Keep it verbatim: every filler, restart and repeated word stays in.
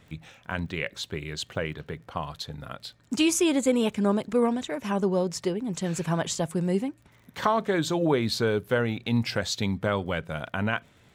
and D X B has played a big part in that. Do you see it as any economic barometer of how the world's doing in terms of how much stuff we're moving? Cargo's always a very interesting bellwether, and at